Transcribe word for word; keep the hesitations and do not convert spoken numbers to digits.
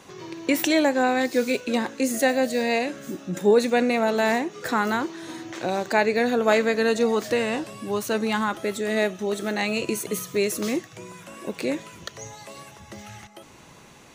इसलिए लगा हुआ है क्योंकि यहाँ इस जगह जो है भोज बनने वाला है, खाना कारीगर हलवाई वगैरह जो होते हैं वो सब यहाँ पे जो है भोज बनाएंगे इस स्पेस में। ओके,